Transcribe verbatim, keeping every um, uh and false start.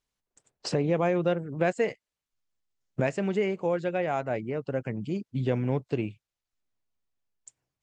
सही है भाई उधर। वैसे वैसे मुझे एक और जगह याद आई है उत्तराखंड की, यमुनोत्री।